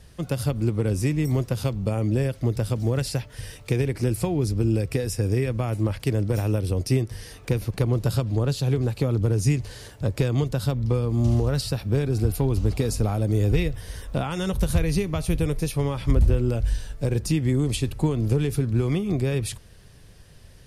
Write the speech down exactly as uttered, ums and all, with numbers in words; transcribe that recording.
المنتخب البرازيلي منتخب عملاق، منتخب مرشح كذلك للفوز بالكأس هذه. بعد ما حكينا البارح على الأرجنتين كمنتخب مرشح، اليوم نحكيو على البرازيل كمنتخب مرشح بارز للفوز بالكأس العالمي هذه. عندنا نقطة خارجية بعد شوية نكتشفوا مع أحمد الرتيبي وين باش تكون ذولي في البلومينغ.